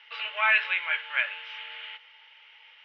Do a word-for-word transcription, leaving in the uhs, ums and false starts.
Listen wisely, my friends.